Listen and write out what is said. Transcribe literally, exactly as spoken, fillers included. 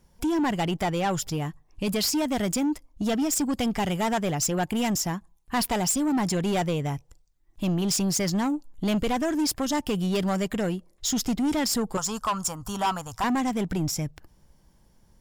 Tia Margarita d'Àustria exercia de regent i havia sigut encarregada de la seva criança hasta la seva majoria d'edat. En mil cinc-cents nou, l'emperador disposà que Guillermo de Croy substituïra el seu cosí com gentilhome de càmera del príncep.